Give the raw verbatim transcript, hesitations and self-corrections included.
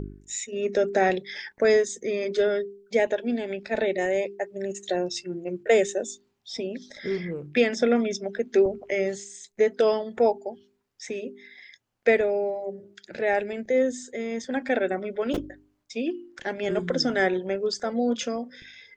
Sí, total. Pues eh, yo ya terminé mi carrera de administración de empresas, ¿sí? Ujú. Pienso lo mismo que tú, es de todo un poco, ¿sí? Pero realmente es, es una carrera muy bonita, ¿sí? A mí en lo Ujú. personal me gusta mucho,